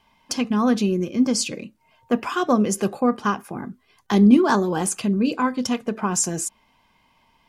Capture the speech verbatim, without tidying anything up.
technology in the industry. The problem is the core platform. A new L O S can re-architect the process